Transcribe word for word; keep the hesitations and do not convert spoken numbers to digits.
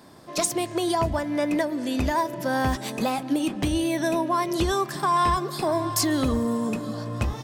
Just make me your one and only lover. Let me be the one you come home to.